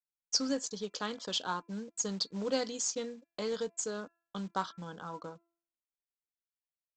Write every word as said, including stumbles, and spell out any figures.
Zusätzliche Kleinfischarten sind Moderlieschen, Elritze und Bachneunauge.